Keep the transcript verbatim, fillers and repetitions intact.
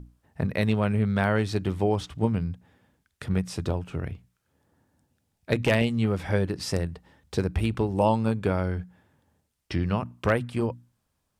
and anyone who marries a divorced woman commits adultery. Again you have heard it said to the people long ago, 'Do not break your